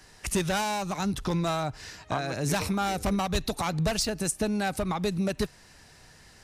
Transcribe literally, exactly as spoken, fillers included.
اكتظاظ، عندكم زحمه، فما عباد تقعد برشا تستنى، فما عباد ما